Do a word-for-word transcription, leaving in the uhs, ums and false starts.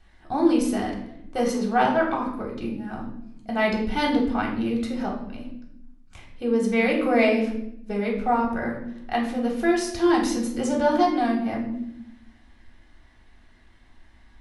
only said, "This is rather awkward, you know, and I depend upon you to help me." He was very grave, very proper, and for the first time since Isabel had known him,